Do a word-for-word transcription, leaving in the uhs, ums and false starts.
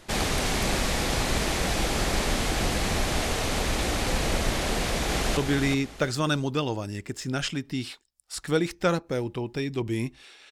Robili tzv. Modelovanie, keď si našli tých skvelých terapeutov tej doby,